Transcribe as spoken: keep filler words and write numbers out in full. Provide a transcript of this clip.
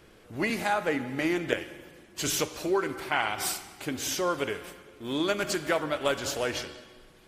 We have a mandate to support and pass conservative, limited government legislation.